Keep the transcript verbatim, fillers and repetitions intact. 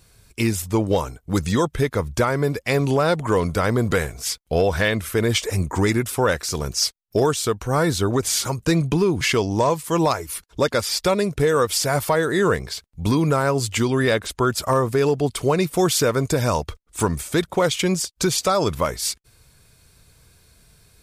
is the one with your pick of diamond and lab-grown diamond bands, all hand-finished and graded for excellence. Or surprise her with something blue she'll love for life, like a stunning pair of sapphire earrings. Blue Nile's jewelry experts are available twenty-four seven to help, from fit questions to style advice.